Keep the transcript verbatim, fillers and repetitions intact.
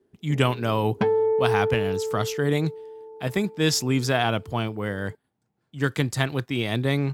you don't know what happened and it's frustrating. I think this leaves it at a point where you're content with the ending